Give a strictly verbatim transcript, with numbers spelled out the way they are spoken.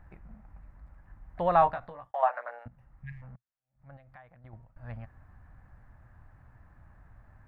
ตัวเรากับตัวละครมันมันยังไกลกันอยู่อะไรเงี้ย